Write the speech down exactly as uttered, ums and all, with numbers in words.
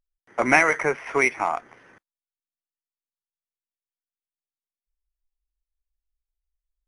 America's Sweetheart.